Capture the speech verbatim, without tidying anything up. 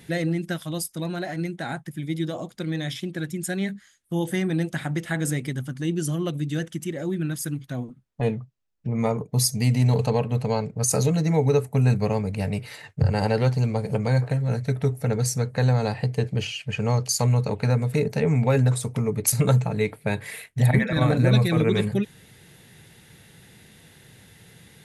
لا ان انت خلاص طالما لقى ان انت قعدت في الفيديو ده اكتر من عشرين تلاتين ثانيه، هو فاهم ان انت حبيت حاجه زي كده، فتلاقيه بيظهر لك فيديوهات كتير قوي من نفس المحتوى. حلو. لما بص، دي دي نقطة برضو طبعا، بس أظن دي موجودة في كل البرامج يعني. أنا أنا دلوقتي لما لما أجي أتكلم على تيك توك، فأنا بس بتكلم على حتة، مش مش إن هو تصنت أو كده، ما في تقريبا الموبايل نفسه كله بيتصنت عليك، فدي حاجة مظبوط، لا انا م- لا بقول لك هي مفر موجوده في منها. كل